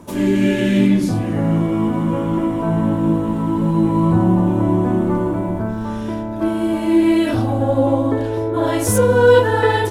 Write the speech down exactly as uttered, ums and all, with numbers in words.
things new. Behold, my servant